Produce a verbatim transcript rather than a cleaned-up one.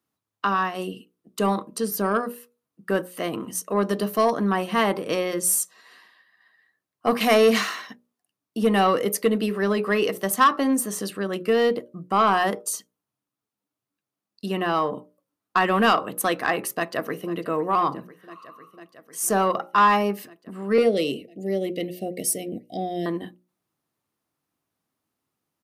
I don't deserve good things, or the default in my head is, okay, you know, it's going to be really great if this happens. This is really good, but, you know, I don't know. It's like I expect everything to go wrong. So I've really, really been focusing on